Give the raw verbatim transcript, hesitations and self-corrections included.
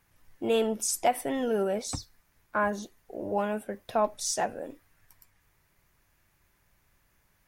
named Stephen Lewis as one of her top seven.